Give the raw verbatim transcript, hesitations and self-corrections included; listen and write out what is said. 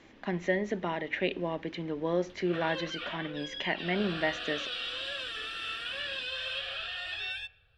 Concerns about a trade war between the world's two largest economies kept many investors